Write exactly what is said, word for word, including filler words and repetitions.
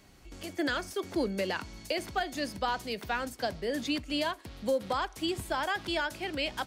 कितना सुकून मिला। इस पर जिस बात ने फैंस का दिल जीत लिया वो बात थी सारा की आखिर में